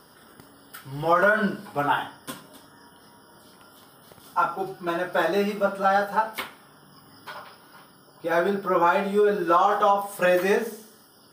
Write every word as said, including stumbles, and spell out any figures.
Modern बनाएं। आपको मैंने पहले ही बतलाया था कि I will provide U a lot of phrases